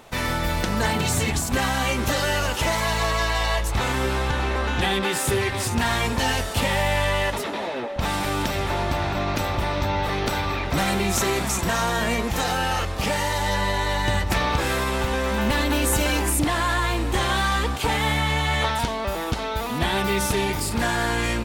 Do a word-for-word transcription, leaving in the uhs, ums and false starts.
ninety-six point nine The Cat. ninety-six point nine The Cat. ninety-six point nine The Cat. ninety-six point nine The Cat. ninety-six point nine